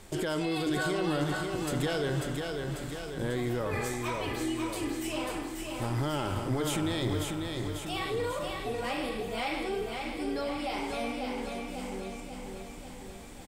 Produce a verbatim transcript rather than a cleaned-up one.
You gotta move in the camera together, together, together. There you go. There you go. Uh huh. And what's your name? What's your name? What's your name? And my name is Andrew. You know me as Andrew.